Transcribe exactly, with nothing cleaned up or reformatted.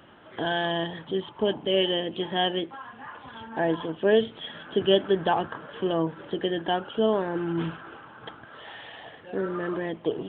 uh, just put there to just have it. Alright, so first, to get the dock flow, to get the dock flow, um, I remember, I think